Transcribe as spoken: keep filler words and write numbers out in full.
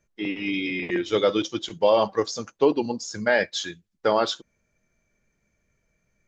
e jogador de futebol é uma profissão que todo mundo se mete. Então, acho que